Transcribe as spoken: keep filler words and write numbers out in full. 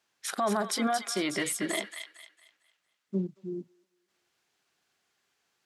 そう、まちまちですね。うんうん。